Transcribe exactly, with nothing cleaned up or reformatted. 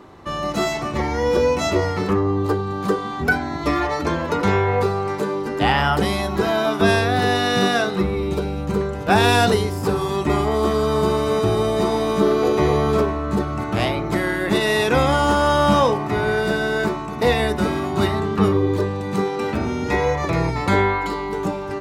Down in the valley, valley so low, hang your head over, hear the wind blow.